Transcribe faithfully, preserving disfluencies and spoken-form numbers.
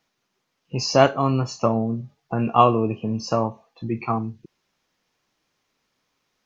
He sat on a stone and allowed himself to become.